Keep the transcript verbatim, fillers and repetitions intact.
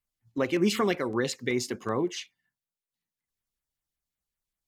like, at least from like a risk-based approach,